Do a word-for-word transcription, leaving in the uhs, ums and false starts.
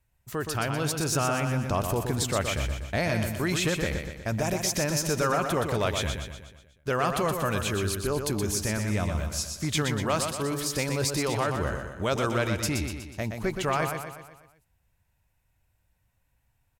For timeless design and thoughtful construction, and free shipping, and that extends to their outdoor collection. Their outdoor furniture is built to withstand the elements, featuring rust-proof stainless steel hardware, weather-ready teak, and quick-dry